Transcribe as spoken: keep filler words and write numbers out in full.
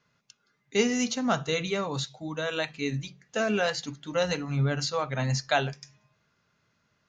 Es dicha materia oscura la que dicta la estructura del universo a gran escala.